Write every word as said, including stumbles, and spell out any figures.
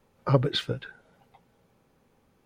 Abbotsford.